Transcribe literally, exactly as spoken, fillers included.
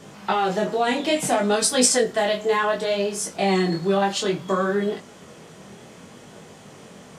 Uh, the blankets are mostly synthetic nowadays, and we'll actually burn